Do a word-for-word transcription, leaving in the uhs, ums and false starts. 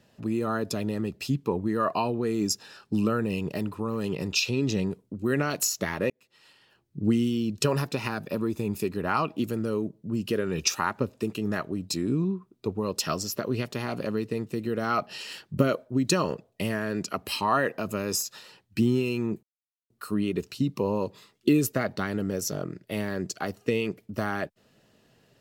We are a dynamic people. We are always learning and growing and changing. We're not static. We don't have to have everything figured out, even though we get in a trap of thinking that we do. The world tells us that we have to have everything figured out, but we don't. And a part of us being creative people is that dynamism. And I think that